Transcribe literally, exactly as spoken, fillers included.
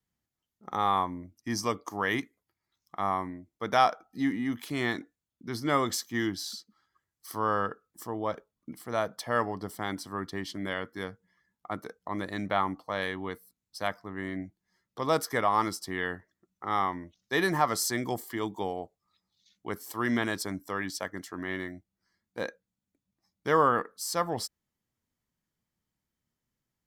Um, he's looked great. Um, but that you you can't. There's no excuse for for what for that terrible defensive rotation there at the, at the on the inbound play with Zach LaVine. But let's get honest here. Um, they didn't have a single field goal with three minutes and thirty seconds remaining. That there were several